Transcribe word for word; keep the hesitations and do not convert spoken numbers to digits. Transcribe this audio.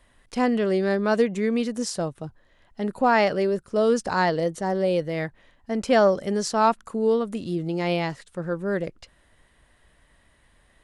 Tenderly my mother drew me to the sofa, and quietly, with closed eyelids, I lay there, until, in the soft cool of the evening, I asked for her verdict.